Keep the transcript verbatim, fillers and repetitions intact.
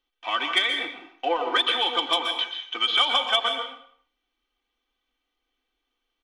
Party game or ritual component to the Soho Coven?